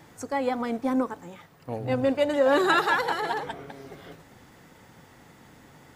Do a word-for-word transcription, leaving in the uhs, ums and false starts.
Suka yang main piano katanya. Oh. Yang main piano juga.